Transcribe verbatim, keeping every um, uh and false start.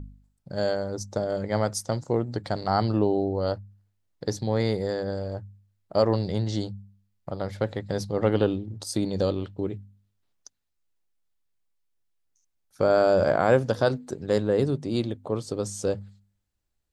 آه، است- جامعة ستانفورد كان عامله آه، اسمه ايه آه، ارون انجي، ولا مش فاكر كان اسمه الراجل الصيني ده ولا الكوري. فعارف دخلت ل- لقيته تقيل الكورس، بس